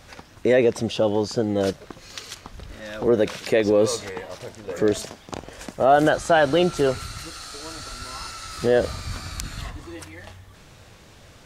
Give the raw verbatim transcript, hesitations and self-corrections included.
Yeah, I got some shovels in the yeah, where the keg was okay. I'll talk to you later. First. Uh, on that side lean-to. Yeah.